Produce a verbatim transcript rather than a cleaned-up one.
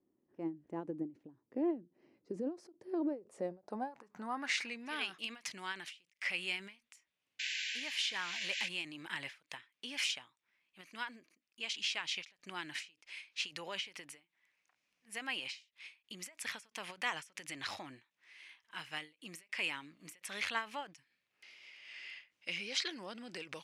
כן, תיארת את זה נפלא. כן, שזה לא סותר בעצם, את אומרת, תנועה משלימה. תראי, אם התנועה הנפשית קיימת, אי אפשר לעיין עם א' אותה, אי אפשר. אם התנועה, יש אישה שיש לה תנועה נפשית, שהיא דורשת את זה, זה מה יש. עם זה צריך לעשות עבודה, לעשות את זה נכון. אבל אם זה קיים, עם זה צריך לעבוד. יש לנו עוד מודל ברור